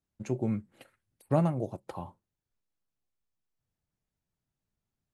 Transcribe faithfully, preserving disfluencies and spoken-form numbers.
조금 불안한 것 같아.